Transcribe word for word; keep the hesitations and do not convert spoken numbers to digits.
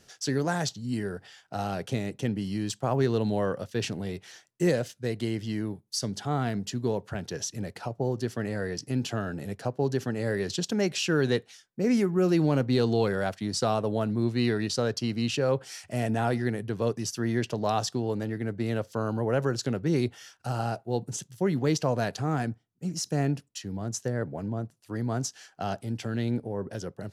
So your last year uh, can, can be used probably a little more efficiently if they gave you some time to go apprentice in a couple different areas, intern in a couple different areas, just to make sure that maybe you really want to be a lawyer after you saw the one movie or you saw the T V show, and now you're going to devote these three years to law school, and then you're going to be in a firm or whatever it's going to be. Uh, well, before you waste all that time, maybe spend two months there, one month, three months uh, interning or as an